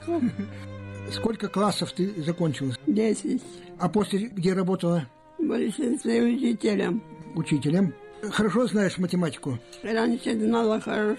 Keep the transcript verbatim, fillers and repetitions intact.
Сколько классов ты закончила? Десять. А после где работала? В большинстве учителем. Учителем? Хорошо знаешь математику? Раньше знала хорошо,